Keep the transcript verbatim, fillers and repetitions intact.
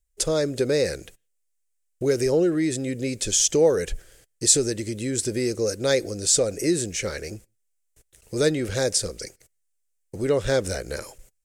time demand, where the only reason you'd need to store it is so that you could use the vehicle at night when the sun isn't shining, well, then you've had something. But we don't have that now.